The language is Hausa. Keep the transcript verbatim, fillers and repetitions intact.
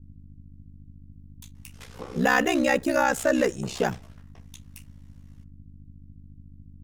Ladan ya kira sallar isha.